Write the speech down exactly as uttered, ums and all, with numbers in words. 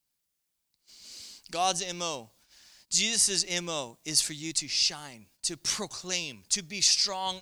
God's M O, Jesus' M O is for you to shine, to proclaim, to be strong